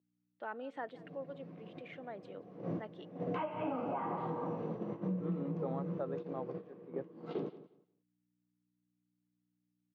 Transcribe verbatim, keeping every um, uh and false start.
তো আমি সাজেস্ট করবো যে বৃষ্টির সময় যেও নাকি? হুম, তোমার সাজেশন অবশ্যই ঠিক আছে।